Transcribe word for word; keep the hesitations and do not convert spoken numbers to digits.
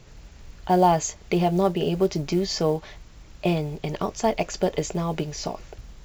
alas they have not been able to do so and an outside expert is now being sought